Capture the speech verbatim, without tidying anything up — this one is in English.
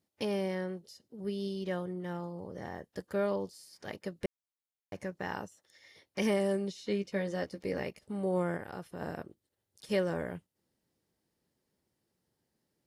and we don't know that the girl's like a bit psychopath, and she turns out to be like more of a killer.